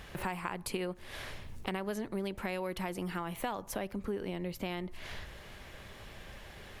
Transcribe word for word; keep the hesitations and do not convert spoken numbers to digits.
if I had to. And I wasn't really prioritizing how I felt, so I completely understand.